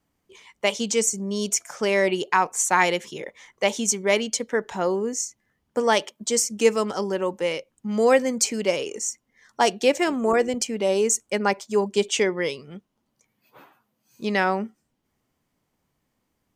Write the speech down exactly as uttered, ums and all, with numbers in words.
that he just needs clarity outside of here, that he's ready to propose, but like just give him a little bit more than two days. Like give him more than two days and like you'll get your ring, you know?